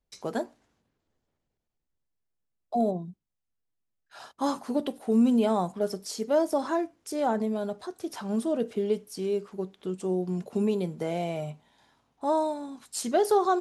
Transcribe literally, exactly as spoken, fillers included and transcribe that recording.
있거든? 어. 아, 그것도 고민이야. 그래서 집에서 할지 아니면 파티 장소를 빌릴지 그것도 좀 고민인데. 아, 집에서